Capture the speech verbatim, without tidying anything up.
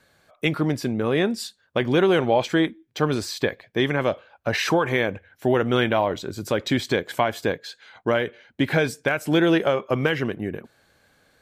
increments in millions. Like literally on Wall Street, term is a stick. They even have a, a shorthand for what a million dollars is. It's like two sticks, five sticks, right? Because that's literally a, a measurement unit.